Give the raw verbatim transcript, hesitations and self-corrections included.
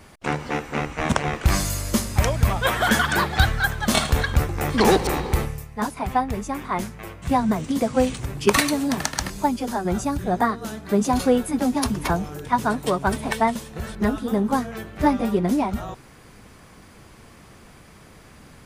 老彩翻蚊香盘，掉满地的灰，直接扔了，换这款蚊香盒吧。蚊香灰自动掉底层，它防火防彩翻，能提能挂，断的也能燃。